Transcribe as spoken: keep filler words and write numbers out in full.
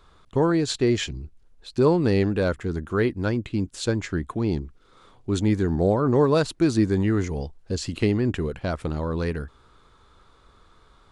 Victoria Station, still named after the great nineteenth century queen, was neither more nor less busy than usual as he came into it half an hour later.